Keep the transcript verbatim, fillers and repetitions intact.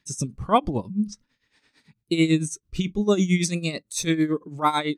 to some problems is people are using it to write